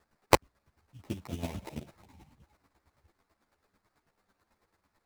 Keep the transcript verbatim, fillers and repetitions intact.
телеканал